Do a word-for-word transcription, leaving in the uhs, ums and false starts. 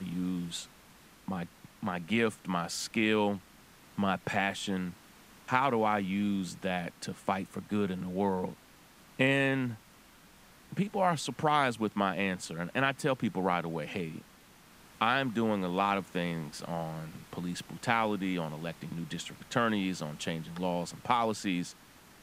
use my my gift, my skill, my passion. How do I use that to fight for good in the world? And people are surprised with my answer. And, and I tell people right away, hey, I'm doing a lot of things on police brutality, on electing new district attorneys, on changing laws and policies.